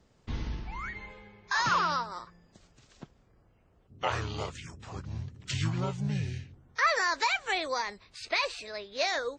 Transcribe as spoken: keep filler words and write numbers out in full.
Oh! I love you, Puddin'. Do you love me? I love everyone, especially you.